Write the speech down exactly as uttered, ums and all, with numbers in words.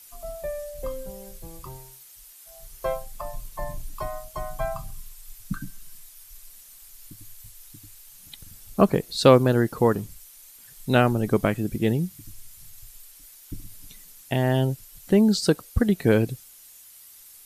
Okay, so I made a recording. Now I'm going to go back to the beginning. And things look pretty good